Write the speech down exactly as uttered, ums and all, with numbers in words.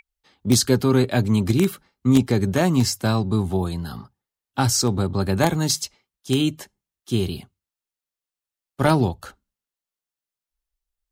без которой Огнегриф никогда не стал бы воином. Особая благодарность Кейт Керри. Пролог.